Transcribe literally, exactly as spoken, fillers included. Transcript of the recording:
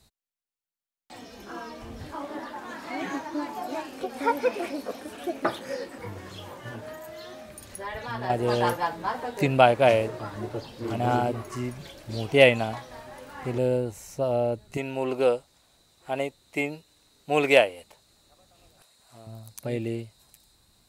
माझे तीन बायका आहेत आणि आजी मोठी आहे ना तिला स तीन मुलगं आणि तीन मुलगे आहेत. पहिले